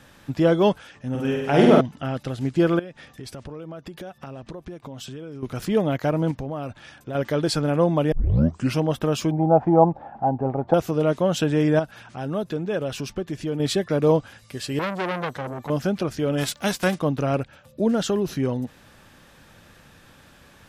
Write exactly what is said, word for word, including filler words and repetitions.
Santiago, en donde ahí van a transmitirle esta problemática a la propia consellera de Educación, a Carmen Pomar. La alcaldesa de Narón, María, incluso mostrar su indignación ante el rechazo de la consellera al no atender a sus peticiones y aclaró que seguirán llevando a cabo concentraciones hasta encontrar una solución.